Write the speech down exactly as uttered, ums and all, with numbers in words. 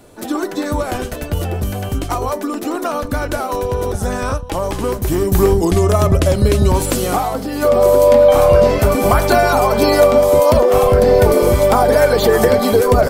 Jujiwe, our blue Juno Kada o Zan, our broken bro, honorable Emmanuel Sien. Audio, Macha audio, Adele Shede Gidewe.